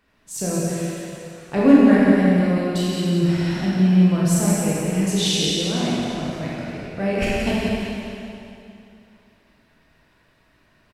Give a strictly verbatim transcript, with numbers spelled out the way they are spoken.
So I wouldn't recommend going to a medium or a psychic that has a shitty life, quite frankly, right?